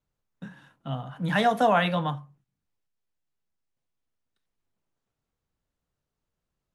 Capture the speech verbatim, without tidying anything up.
啊，你还要再玩一个吗？